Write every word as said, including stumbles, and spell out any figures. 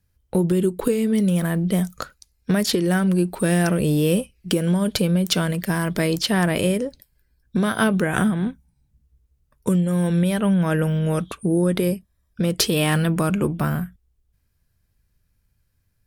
obedo kweyo me nino adek ma cilam gikwero iye gin ma otimme chon i kare pa Icrael ma Abraham onongo mito ngolo ngut wode me tyene bot Lubanga.